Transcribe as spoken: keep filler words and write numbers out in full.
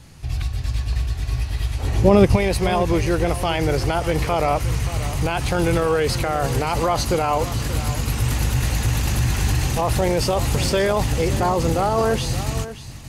One of the cleanest Malibus you're going to find that has not been cut up, not turned into a race car, not rusted out. Offering this up for sale, eight thousand dollars.